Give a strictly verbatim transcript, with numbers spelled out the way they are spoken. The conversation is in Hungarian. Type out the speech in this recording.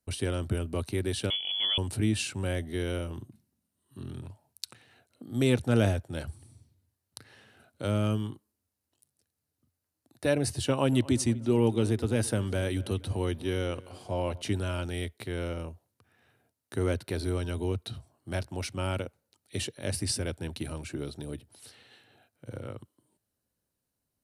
most jelen pillanatban a kérdésem friss, meg miért ne lehetne? Természetesen annyi pici dolog azért az eszembe jutott, hogy ha csinálnék következő anyagot, mert most már, és ezt is szeretném kihangsúlyozni, hogy